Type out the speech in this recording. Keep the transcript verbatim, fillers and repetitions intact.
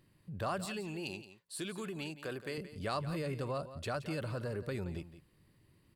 డార్జిలింగ్ని, సిలిగుడిని కలిపే యాభై ఐదవ జాతీయ రహదారిపై ఉంది.